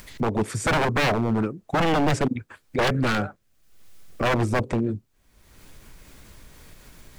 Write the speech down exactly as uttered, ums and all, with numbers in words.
موجود في السيرفر بقى عموما كل الناس اللي لعبنا. اه بالظبط.